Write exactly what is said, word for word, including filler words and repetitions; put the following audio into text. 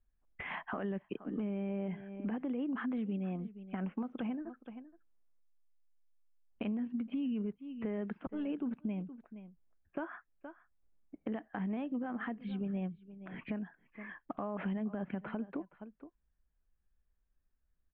هقول لك آه بعد العيد محدش بينام يعني في مصر هنا. الناس بتيجي بت... بتصلي العيد وبتنام. صح. لا هناك بقى محدش بينام. كان اه فهناك بقى كانت خالته